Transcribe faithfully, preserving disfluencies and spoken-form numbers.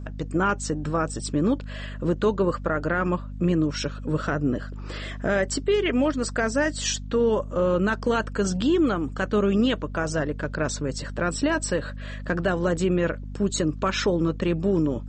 пятнадцать-двадцать минут в итоговых программах минувших выходных. Теперь можно сказать, что накладка с гимном, которую не показали как раз в этих трансляциях, когда Владимир Путин пошел на трибуну